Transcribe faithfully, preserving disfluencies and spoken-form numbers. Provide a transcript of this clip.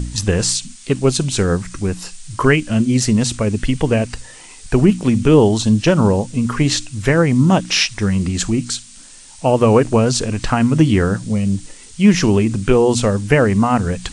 this, it was observed with great uneasiness by the people that the weekly bills in general increased very much during these weeks, although it was at a time of the year when usually the bills are very moderate.